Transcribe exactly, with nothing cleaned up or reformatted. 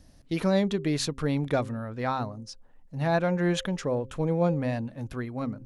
He claimed to be supreme governor of the islands and had under his control twenty-one men and three women.